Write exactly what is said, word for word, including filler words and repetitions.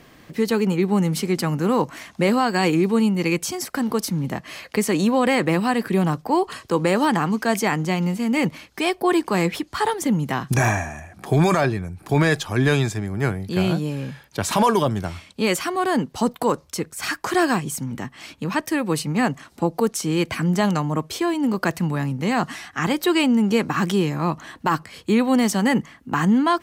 대표적인 일본 음식일 정도로 매화가 일본인들에게 친숙한 꽃입니다. 그래서 이월에 매화를 그려놨고 또 매화 나무까지 앉아있는 새는 꾀꼬리과의 휘파람새입니다. 네. 봄을 알리는 봄의 전령인 셈이군요. 그러니까. 예, 예. 자, 삼월로 갑니다. 예, 삼월은 벚꽃, 즉 사쿠라가 있습니다. 이 화투를 보시면 벚꽃이 담장 너머로 피어있는 것 같은 모양인데요. 아래쪽에 있는 게 막이에요. 막, 일본에서는 만막